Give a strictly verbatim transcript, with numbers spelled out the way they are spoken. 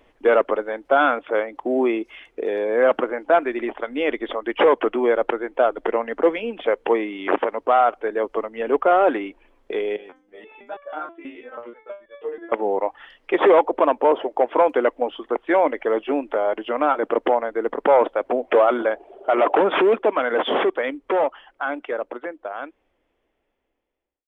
le rappresentanze in cui eh, i rappresentanti degli stranieri, che sono diciotto, due rappresentanti per ogni provincia, poi fanno parte le autonomie locali e i sindacati e i rappresentanti dei datori di lavoro, che si occupano un po' su un confronto e la consultazione che la giunta regionale propone delle proposte appunto al, alla consulta, ma nello stesso tempo anche ai rappresentanti